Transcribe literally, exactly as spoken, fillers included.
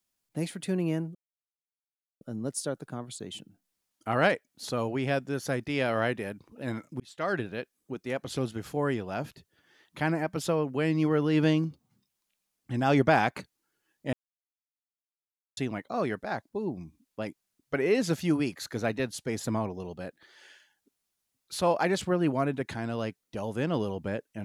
Thanks for tuning in, and let's start the conversation. All right. So we had this idea, or I did, and we started it with the episodes before you left, kind of episode when you were leaving, and now you're back. And it seemed like, oh, you're back. Boom. Like, but it is a few weeks because I did space them out a little bit. So I just really wanted to kind of like delve in a little bit and